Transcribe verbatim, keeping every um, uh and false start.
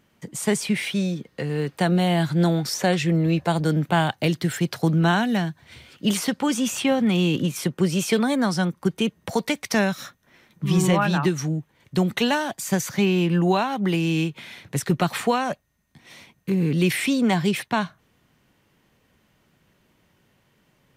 Ça suffit, euh, ta mère, non, ça je ne lui pardonne pas, elle te fait trop de mal. Il se positionne et il se positionnerait dans un côté protecteur vis-à-vis voilà. de vous. Donc là, ça serait louable et parce que parfois euh, les filles n'arrivent pas.